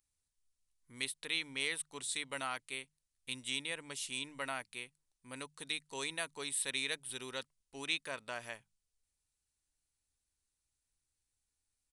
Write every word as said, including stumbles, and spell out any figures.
ਮਿਸਤਰੀ ਮੇਜ਼ ਕੁਰਸੀ ਬਣਾ ਕੇ, ਇੰਜੀਨੀਅਰ ਮਸ਼ੀਨ ਬਣਾ ਕੇ ਮਨੁੱਖ ਦੀ ਕੋਈ ਨਾ ਕੋਈ ਸਰੀਰਕ ਜ਼ਰੂਰਤ ਪੂਰੀ ਕਰਦਾ ਹੈ.